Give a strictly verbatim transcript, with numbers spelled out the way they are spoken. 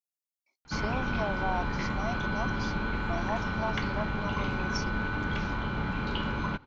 Sylvia waard sneintenachts mei hartklachten opnommen yn it sikehûs.